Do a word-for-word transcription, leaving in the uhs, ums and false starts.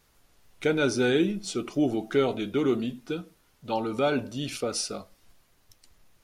Canazei se trouve au cœur des Dolomites, dans le val di Fassa.